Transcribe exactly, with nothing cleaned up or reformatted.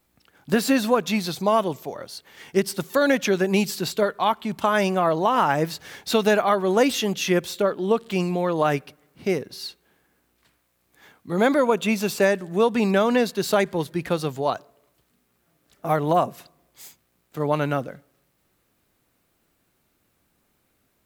This is what Jesus modeled for us. It's the furniture that needs to start occupying our lives so that our relationships start looking more like His. Remember what Jesus said? We'll be known as disciples because of what? Our love for one another.